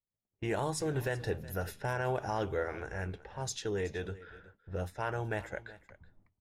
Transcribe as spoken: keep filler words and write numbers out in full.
He also invented the Fano algorithm and postulated the Fano metric.